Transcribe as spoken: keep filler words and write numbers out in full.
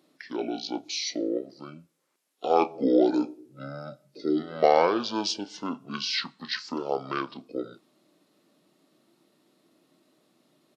que elas absorvem. Agora, com mais essa, esse tipo de ferramenta como